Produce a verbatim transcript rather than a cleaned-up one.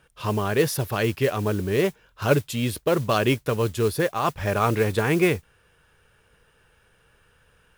ہمارے صفائی کے عمل میں ہر چیز پر باریک توجہ سے آپ حیران رہ جائیں گے۔